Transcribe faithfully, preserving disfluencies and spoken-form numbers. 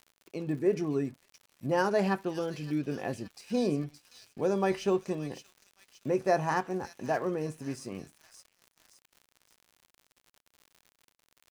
individually. Now they have to learn to do them as a team. Whether Mike Schill can make that happen, that remains to be seen.